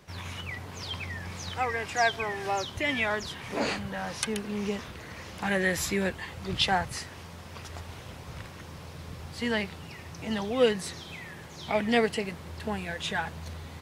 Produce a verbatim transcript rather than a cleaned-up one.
Now we're going to try from about ten yards and uh, see what we can get out of this, see what good shots. See, like, in the woods, I would never take a twenty yard shot.